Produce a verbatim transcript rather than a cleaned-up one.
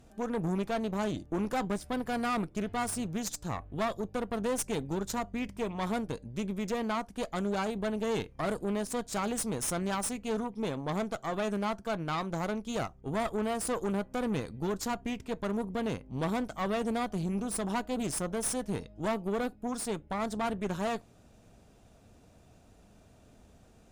पूर्ण भूमिका निभाई। उनका बचपन का नाम कृपासी बिष्ट था। वह उत्तर प्रदेश के गोरछा पीठ के महंत दिग्विजय नाथ के अनुयायी बन गए और उन्नीस सौ चालीस में सन्यासी के रूप में महंत अवैधनाथ का नाम धारण किया। वह उन्नीस सौ उनहत्तर में गोरछा पीठ के प्रमुख बने। महंत अवैधनाथ हिंदू सभा के भी सदस्य थे। वह गोरखपुर से पांच बार विधायक